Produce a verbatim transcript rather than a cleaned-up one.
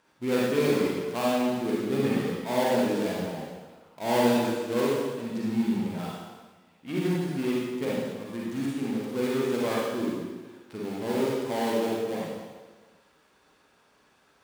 We are daily trying to eliminate all that is animal, all that is gross and demeaning enough, even to the extent of reducing the flavors of our food to the lowest tolerable point.